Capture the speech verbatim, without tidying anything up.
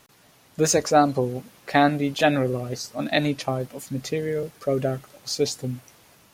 This example can be generalized on any type of material, product, or system.